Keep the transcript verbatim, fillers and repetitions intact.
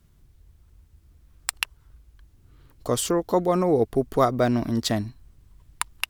Kɔ soro kɔbɔ no wɔ popo aba no nkyɛn.